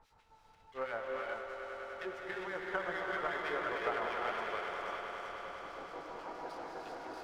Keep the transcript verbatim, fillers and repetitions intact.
Well, uh, it's a good way of coming up with ideas.